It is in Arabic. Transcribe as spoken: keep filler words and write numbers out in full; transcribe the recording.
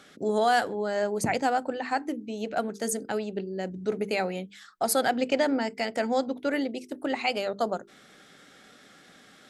وهو و- وساعتها بقى كل حد بيبقى ملتزم قوي بال- بالدور بتاعه يعني. اصلا قبل كده ما كان كان هو الدكتور اللي بيكتب كل حاجة يعتبر.